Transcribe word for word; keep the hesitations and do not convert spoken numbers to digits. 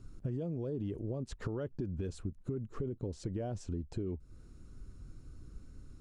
A young lady at once corrected this with good critical sagacity, too.